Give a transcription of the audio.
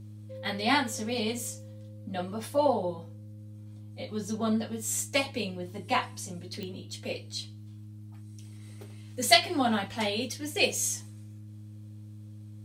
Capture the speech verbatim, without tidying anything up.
And the answer is number four. It was the one that was stepping with the gaps in between each pitch. The second one I played was this.